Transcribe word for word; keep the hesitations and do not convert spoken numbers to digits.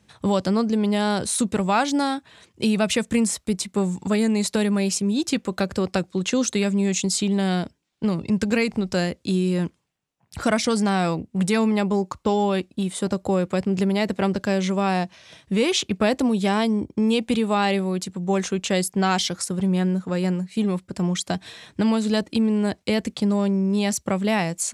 Вот, оно для меня супер важно. И вообще, в принципе, типа, военная история моей семьи, типа, как-то вот так получилось, что я в нее очень сильно, ну, интегрейтнута и хорошо знаю, где у меня был кто и все такое. Поэтому для меня это прям такая живая вещь, и поэтому я не перевариваю, типа, большую часть наших современных военных фильмов, потому что, на мой взгляд, именно это кино не справляется